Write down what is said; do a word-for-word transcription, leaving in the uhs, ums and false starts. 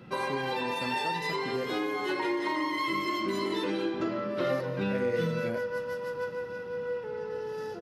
في سنة خامسة ابتدائي